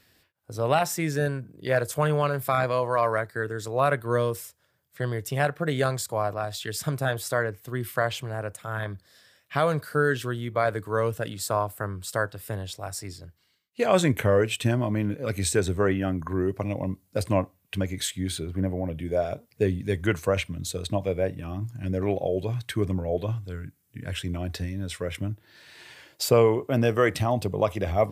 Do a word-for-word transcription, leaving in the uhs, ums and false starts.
So last season, you had a twenty-one and five overall record. There's a lot of growth from your team. You had a pretty young squad last year. Sometimes started three freshmen at a time. How encouraged were you by the growth that you saw from start to finish last season? Yeah, I was encouraged, Tim. I mean, like you said, it's a very young group. I don't want, that's not to make excuses. We never want to do that. They, they're good freshmen, so it's not they're that young. And they're a little older. Two of them are older. They're actually nineteen as freshmen. So, and they're very talented. We're lucky to have them.